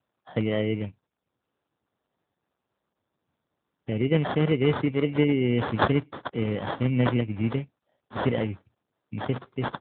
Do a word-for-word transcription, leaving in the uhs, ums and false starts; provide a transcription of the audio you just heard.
حقائقا تقريبا الشهر الجاي في بريك سلسلة أفلام نازلة جديدة كتير أوي، مسلسل